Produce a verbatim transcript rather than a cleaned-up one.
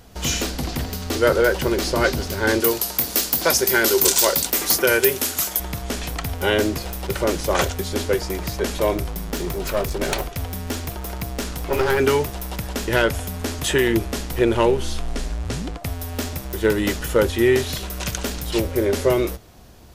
Without the electronic sight, just the handle. Plastic handle, but quite sturdy. And the front sight, it just basically slips on, and you can tighten it up. On the handle, you have two pinholes, whichever you prefer to use. Small pin in front,